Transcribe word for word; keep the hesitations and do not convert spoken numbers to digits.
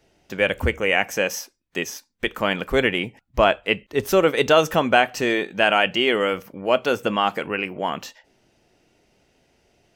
to be able to quickly access this Bitcoin liquidity. But it, it sort of, it does come back to that idea of what does the market really want?